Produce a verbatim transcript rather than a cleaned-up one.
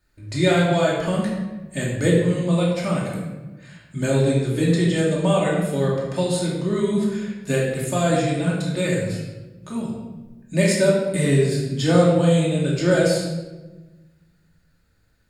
D I Y punk and bedroom electronica, melding the vintage and the modern for a propulsive groove that defies you not to dance. Cool. Next up is John Wayne in a Dress,